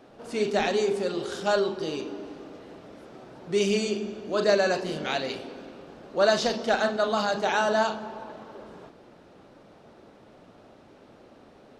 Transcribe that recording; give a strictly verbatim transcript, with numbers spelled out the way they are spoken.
في تعريف الخلق به ودلالتهم عليه. ولا شك أن الله تعالى